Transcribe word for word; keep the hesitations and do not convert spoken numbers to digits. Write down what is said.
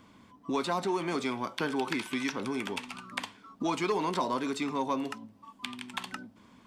我家周围没有金合欢，但是我可以随机传送一波。我觉得我能找到这个金合欢木。